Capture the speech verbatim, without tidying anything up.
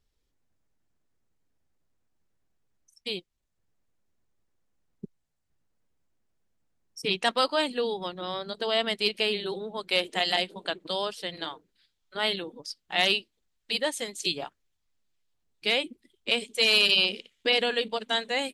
Sí, sí, tampoco es lujo, no, no te voy a mentir que hay lujo, que está el iPhone catorce, no, no hay lujos, hay vida sencilla, ¿ok? Este, pero lo importante es